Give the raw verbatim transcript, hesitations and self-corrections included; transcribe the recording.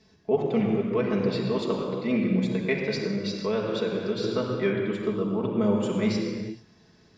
Kohtunikud põhjendasid osavõtu tingimuste kehtestamist vajadusega tõsta ja ühtlustada murdmaajooksumeistrite